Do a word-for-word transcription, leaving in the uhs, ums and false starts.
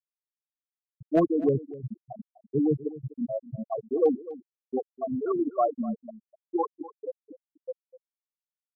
Or there was a there was a will that primarily by my